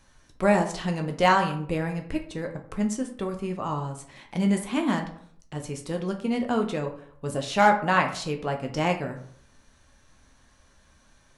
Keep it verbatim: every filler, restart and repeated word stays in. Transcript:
breast hung a medallion bearing a picture of Princess Dorothy of Oz, and in his hand, as he stood looking at Ojo, was a sharp knife shaped like a dagger.